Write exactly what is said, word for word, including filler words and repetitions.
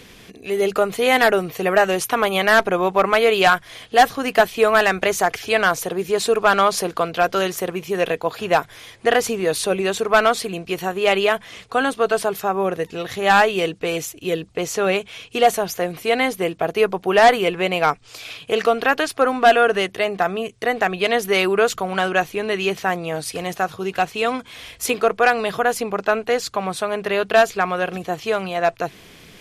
del Concello de Narón, celebrado esta mañana, aprobó por mayoría la adjudicación a la empresa Acciona Servicios Urbanos el contrato del servicio de recogida de residuos sólidos urbanos y limpieza diaria, con los votos a favor del G A y el P S y el P S O E y las abstenciones del Partido Popular y el B N G. El contrato es por un valor de treinta millones de euros con una duración de diez años y en esta adjudicación se incorporan mejoras importantes como son, entre otras, la modernización y adaptación